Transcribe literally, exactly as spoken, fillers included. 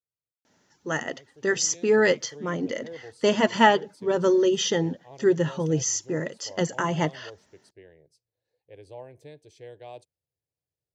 led. They're spirit-minded. They have had revelation through the Holy Spirit, as I had. It is our intent to share God's